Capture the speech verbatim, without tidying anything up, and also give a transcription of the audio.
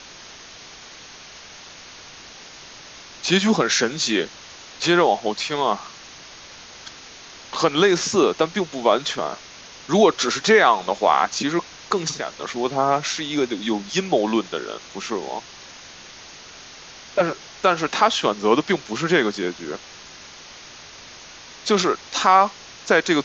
结局很神奇，接着往后听啊，很类似，但并不完全。如果只是这样的话，其实更显得说他是一个有阴谋论的人，不是吗？但是，但是他选择的并不是这个结局，就是他在这个